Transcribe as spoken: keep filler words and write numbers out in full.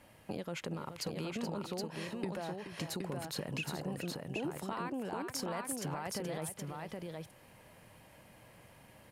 ihre Stimme abzugeben, ihre Stimme und so abzugeben über und so die Zukunft über zu entscheiden. Die Zukunft In Umfragen lag zuletzt weiter die Rechte.